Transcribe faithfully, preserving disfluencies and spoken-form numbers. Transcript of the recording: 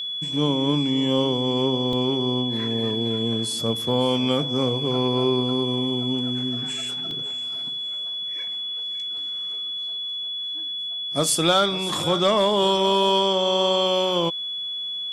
دنیا صفا نداشت. اصلا خدا